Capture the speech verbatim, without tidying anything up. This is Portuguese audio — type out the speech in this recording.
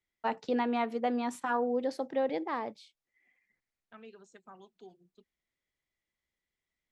aqui na minha vida, a minha saúde, eu sou prioridade. Amiga, você falou tudo.